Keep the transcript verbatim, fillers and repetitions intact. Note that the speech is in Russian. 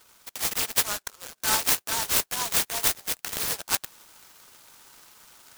Далее, далее, далее, далее.